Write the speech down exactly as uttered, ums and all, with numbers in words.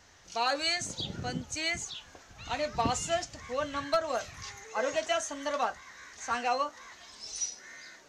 बावीस पंचवीस आणि बासष्ट फोन नंबरवर आरोग्याच्या संदर्भात सांगावं।